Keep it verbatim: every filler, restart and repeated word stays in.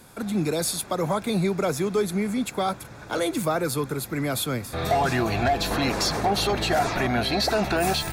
de ingressos para o Rock in Rio Brasil dois mil e vinte e quatro, além de várias outras premiações. Oreo e Netflix vão sortear prêmios instantâneos